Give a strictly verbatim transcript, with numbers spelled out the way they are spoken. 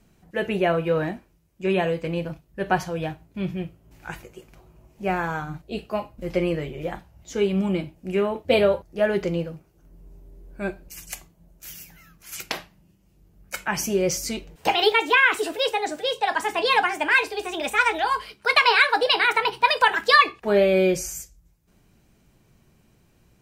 Lo he pillado yo, ¿eh? Yo ya lo he tenido. Lo he pasado ya. Uh-huh. Hace tiempo. Ya... Y con... Lo he tenido yo ya. Soy inmune. Yo... Pero ya lo he tenido. Así es, sí. ¡Que me digas ya! Si sufriste, no sufriste, lo pasaste bien, lo pasaste mal, estuviste ingresada, ¿no? Cuéntame algo, dime más, dame, dame información. Pues...